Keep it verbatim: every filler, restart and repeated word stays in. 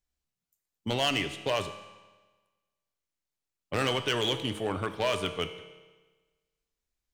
Melania's closet. I don't know what they were looking for in her closet, but